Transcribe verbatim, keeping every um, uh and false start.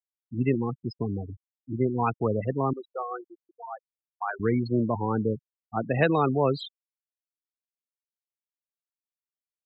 You didn't like this one, maybe. You didn't like where the headline was going. You didn't like my reasoning behind it. Uh, the headline was,